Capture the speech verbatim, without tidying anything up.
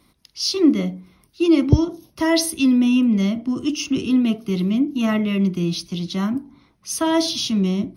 Şimdi yine bu ters ilmeğimle bu üçlü ilmeklerimin yerlerini değiştireceğim. Sağ şişimi